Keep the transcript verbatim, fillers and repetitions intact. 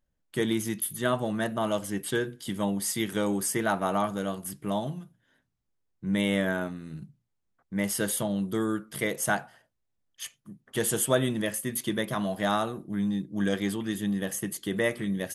que les étudiants vont mettre dans leurs études qui vont aussi rehausser la valeur de leur diplôme. Mais, euh, mais ce sont deux très... Ça, je- que ce soit l'Université du Québec à Montréal ou, l'uni- ou le réseau des universités du Québec, l'Université